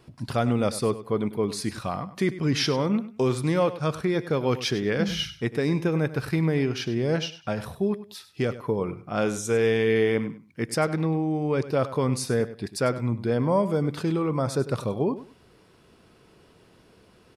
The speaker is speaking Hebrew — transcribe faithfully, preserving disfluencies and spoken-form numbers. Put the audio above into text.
התחלנו לעשות קודם כל שיחה. טיפ ראשון, אוזניות הכי יקרות שיש, את האינטרנט הכי מהיר שיש, האיכות היא הכל. אז uh, הצגנו את הקונספט, הצגנו דמו, והם התחילו למעשה תחרות.